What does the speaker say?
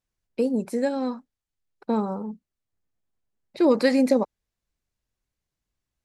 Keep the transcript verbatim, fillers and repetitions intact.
诶，你知道，嗯，就我最近在玩。